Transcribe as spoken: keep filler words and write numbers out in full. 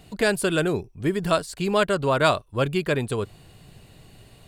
క్యాన్సర్లను వివిధ స్కీమాటా ద్వారా వర్గీకరించవచ్చు.